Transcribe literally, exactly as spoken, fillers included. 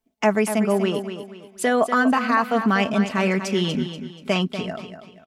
every single week. So on behalf of my entire team, thank you.